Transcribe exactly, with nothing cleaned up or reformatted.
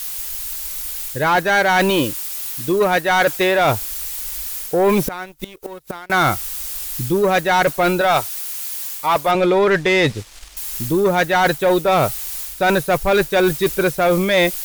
राजा रानी दो हज़ार तेरह, ओम शांति ओसाना दो हज़ार पंद्रह, आ बंगलोर डेज दो हज़ार चौदह सन सफल चलचित्र सब में